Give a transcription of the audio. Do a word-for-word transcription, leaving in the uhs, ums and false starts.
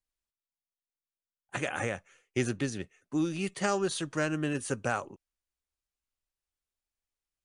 I got, I got, he's a busy man. Will you tell Mister Brenneman it's about